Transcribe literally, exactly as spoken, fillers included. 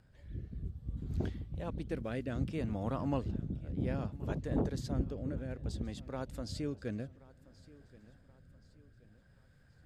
Ja, Pieter, baie dankie en môre almal. Ja, wat 'n interessante onderwerp as 'n mens praat van sielkunde.